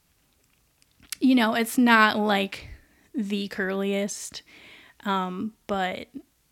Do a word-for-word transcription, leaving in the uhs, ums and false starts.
you know, it's not like the curliest, um, but